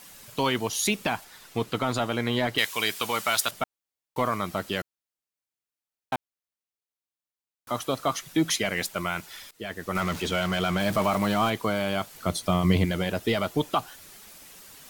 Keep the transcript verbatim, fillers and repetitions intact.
toivo sitä, mutta kansainvälinen jääkiekkoliitto voi päästä koronan takia kaksituhattakaksikymmentäyksi järjestämään jääkiekon M M-kisoja. Me elämme epävarmoja aikoja ja katsotaan, mihin ne meidät vievät. Mutta